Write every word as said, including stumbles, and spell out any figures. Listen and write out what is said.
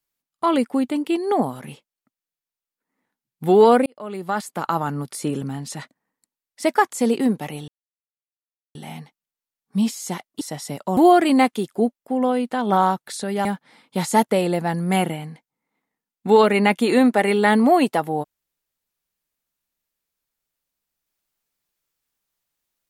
oli kuitenkin nuori. Vuori oli vasta avannut silmänsä. Se katseli ympärilleen. Missä isä se on? Vuori näki kukkuloita, laaksoja ja säteilevän meren. Vuori näki ympärillään muita vuoria.